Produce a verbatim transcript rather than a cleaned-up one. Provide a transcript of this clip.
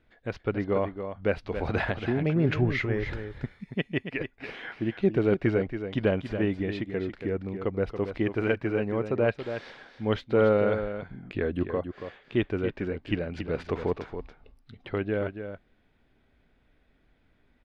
Ez pedig, ez pedig a, a best of adás. Még nincs húsvét. Igen. Ugye kétezer-tizenkilenc végén sikerült kiadnunk a best of kétezer-tizennyolc adást. Most uh, kiadjuk a kétezer-tizenkilenc best of-ot. Úgyhogy uh,